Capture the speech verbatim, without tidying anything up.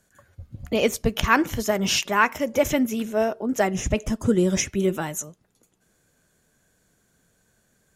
Er ist bekannt für seine starke Defensive und seine spektakuläre Spielweise.